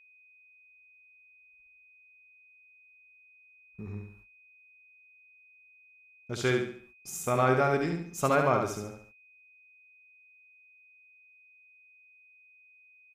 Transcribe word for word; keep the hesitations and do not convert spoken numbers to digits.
Hı hı. Ha şey sanayiden dediğin sanayi mahallesi mi?